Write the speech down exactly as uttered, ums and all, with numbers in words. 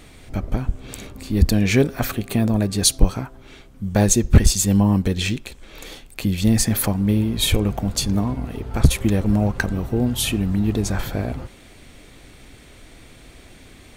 papa, qui est un jeune Africain dans la diaspora, basé précisément en Belgique, qui vient s'informer sur le continent et particulièrement au Cameroun sur le milieu des affaires.